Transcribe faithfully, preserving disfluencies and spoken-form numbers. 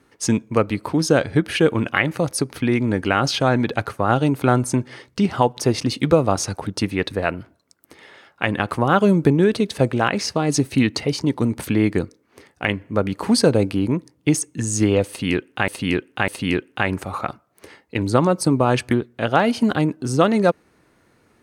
sind Wabicusa hübsche und einfach zu pflegende Glasschalen mit Aquarienpflanzen, die hauptsächlich über Wasser kultiviert werden. Ein Aquarium benötigt vergleichsweise viel Technik und Pflege. Ein Wabicusa dagegen ist sehr viel, viel, viel einfacher. Im Sommer zum Beispiel reichen ein sonniger